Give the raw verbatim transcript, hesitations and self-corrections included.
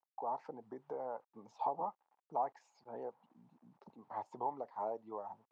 وعارفة إن البيت ده من أصحابها، بالعكس هي بت هتسيبهم لك عادي وه